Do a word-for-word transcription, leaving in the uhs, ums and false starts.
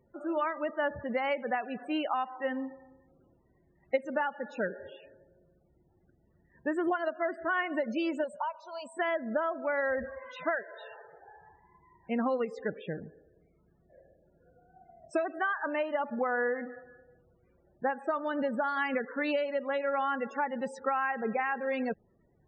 who aren't with us today, but that we see often. It's about the church. This is one of the first times that Jesus actually says the word church in Holy Scripture. So it's not a made-up word that someone designed or created later on to try to describe a gathering of